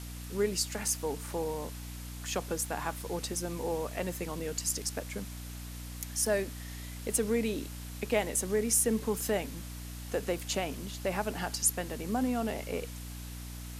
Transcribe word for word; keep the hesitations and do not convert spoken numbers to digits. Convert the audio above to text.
really stressful for shoppers that have autism or anything on the autistic spectrum. So it's a really, again, it's a really simple thing that they've changed. They haven't had to spend any money on it. It